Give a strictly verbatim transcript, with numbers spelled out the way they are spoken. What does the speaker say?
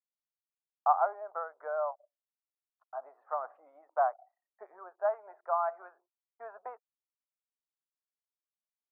I remember a girl, and this is from a few years back, who, who was dating this guy who was, he was a bit